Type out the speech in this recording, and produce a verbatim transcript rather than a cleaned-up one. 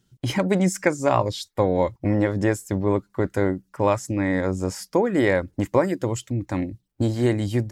Я бы не сказал, что у меня в детстве было какое-то классное застолье. Не в плане того, что мы там не ели еду,